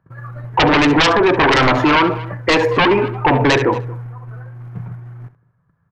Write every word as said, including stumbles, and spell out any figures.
Como lenguaje de programación, es Tori completo.